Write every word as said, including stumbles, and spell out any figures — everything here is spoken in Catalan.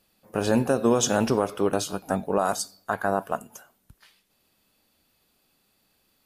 Presenta dues grans obertures rectangulars a cada planta.